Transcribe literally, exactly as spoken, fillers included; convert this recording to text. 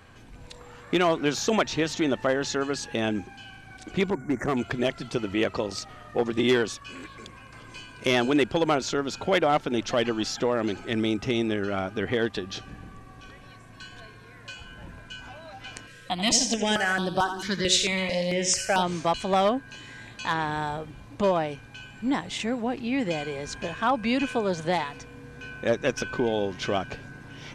You know, there's so much history in the fire service, and people become connected to the vehicles over the years. And when they pull them out of service, quite often they try to restore them and, and maintain their uh, their heritage. And this is the one on the button for this year. It is from Buffalo. Uh, boy, I'm not sure what year that is, but how beautiful is that? Yeah, that's a cool old truck.